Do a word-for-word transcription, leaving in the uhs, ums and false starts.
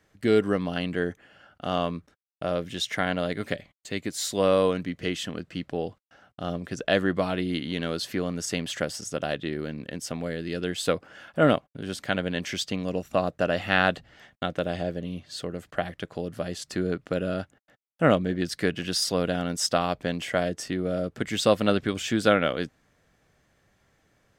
good reminder um, of just trying to like, okay, take it slow and be patient with people. Um, because everybody, you know, is feeling the same stresses that I do in, in some way or the other. So I don't know. It was just kind of an interesting little thought that I had. Not that I have any sort of practical advice to it, but uh, I don't know. Maybe it's good to just slow down and stop and try to uh, put yourself in other people's shoes. I don't know. It,